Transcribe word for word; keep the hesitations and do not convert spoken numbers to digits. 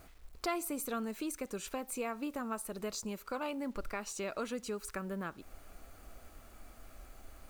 Cześć, z tej strony Fiske, tu Szwecja. Witam Was serdecznie w kolejnym podcaście o życiu w Skandynawii.